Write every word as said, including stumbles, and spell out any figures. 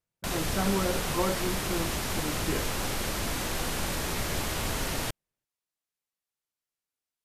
von Samuel Goldwyn produziert.